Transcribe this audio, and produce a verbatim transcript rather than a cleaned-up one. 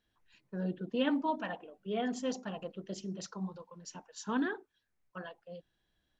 Te doy tu tiempo para que lo pienses, para que tú te sientes cómodo con esa persona con la que